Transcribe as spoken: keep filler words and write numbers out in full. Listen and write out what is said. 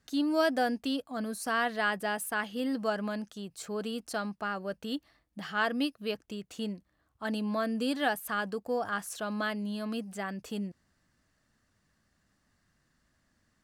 किंवदन्तीअनुसार राजा साहिल वर्मनकी छोरी चम्पावती धार्मिक व्यक्ति थिइन् अनि मन्दिर र साधुको आश्रममा नियमित जान्थिन्।